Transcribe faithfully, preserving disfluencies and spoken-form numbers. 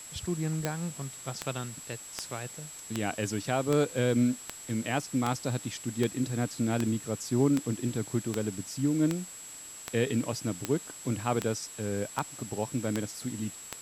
Studiengang und was war dann der zweite? Ja, also ich habe ähm, im ersten Master hatte ich studiert internationale Migration und interkulturelle Beziehungen äh, in Osnabrück und habe das äh, abgebrochen, weil mir das zu elit-